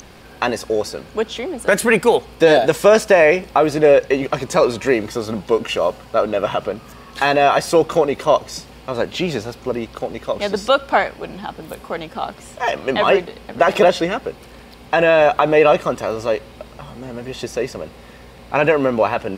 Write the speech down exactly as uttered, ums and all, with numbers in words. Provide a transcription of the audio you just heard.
and it's awesome. Which dream is it? That's pretty cool. The yeah. the first day, I was in a, I could tell it was a dream because I was in a bookshop. That would never happen. And uh, I saw Courtney Cox. I was like, Jesus, that's bloody Courtney Cox. Yeah, the book part wouldn't happen, but Courtney Cox. Yeah, it every, might. Every that day. could actually happen. And uh, I made eye contact. I was like, oh man, maybe I should say something. And I don't remember what happened.